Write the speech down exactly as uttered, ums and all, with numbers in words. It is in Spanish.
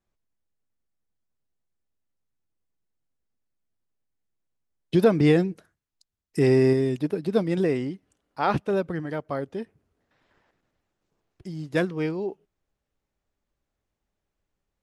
Yo también, eh, yo, ta- yo también leí hasta la primera parte y ya luego,